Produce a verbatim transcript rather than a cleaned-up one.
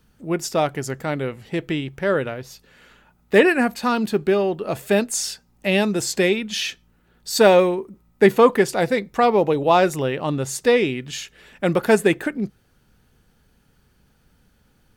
Woodstock is a kind of hippie paradise. They didn't have time to build a fence and the stage. So they focused, I think, probably wisely on the stage. And because they couldn't